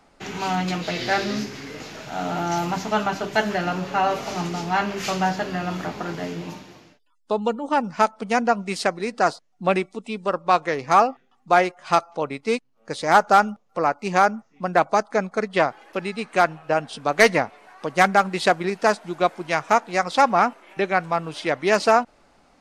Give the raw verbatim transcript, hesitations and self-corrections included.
Menyampaikan masukan-masukan uh, dalam hal pengembangan pembahasan dalam Raperda ini. Pemenuhan hak penyandang disabilitas meliputi berbagai hal, baik hak politik, kesehatan, pelatihan, mendapatkan kerja, pendidikan, dan sebagainya. Penyandang disabilitas juga punya hak yang sama dengan manusia biasa,